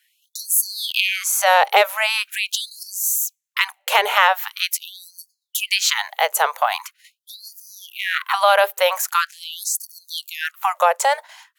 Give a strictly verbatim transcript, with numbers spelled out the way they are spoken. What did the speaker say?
is uh, every region is, and can have its own tradition at some point. Yeah, a lot of things got lost and got forgotten,